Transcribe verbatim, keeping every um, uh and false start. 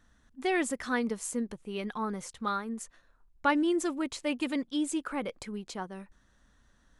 There is a kind of sympathy in honest minds, by means of which they give an easy credit to each other.